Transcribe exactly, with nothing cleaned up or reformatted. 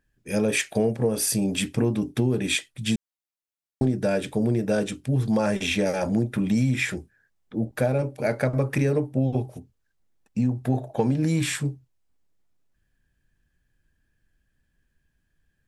Elas compram assim de produtores de comunidade, comunidade por margear muito lixo, o cara acaba criando porco. E o porco come lixo.